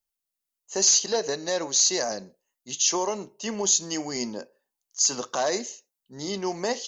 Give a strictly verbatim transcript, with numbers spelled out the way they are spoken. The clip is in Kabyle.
Tasekla d annar wessiɛen, yeččuren d timussniwin d tselqayt n yinumak